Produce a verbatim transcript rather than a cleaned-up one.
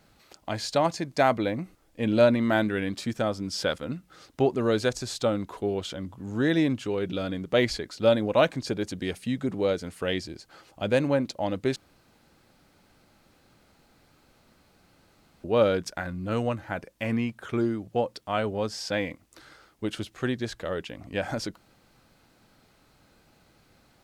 I started dabbling in learning Mandarin in two thousand seven, bought the Rosetta Stone course and really enjoyed learning the basics, learning what I consider to be a few good words and phrases. I then went on a business words and no one had any clue what I was saying, which was pretty discouraging. Yeah, that's a